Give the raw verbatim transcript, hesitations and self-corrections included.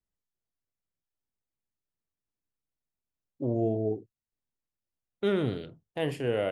我嗯，但是